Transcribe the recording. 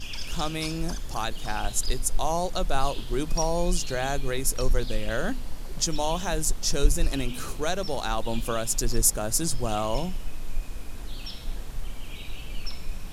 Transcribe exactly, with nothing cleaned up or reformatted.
upcoming podcast. It's all about RuPaul's Drag Race over there. Jamal has chosen an incredible album for us to discuss as well.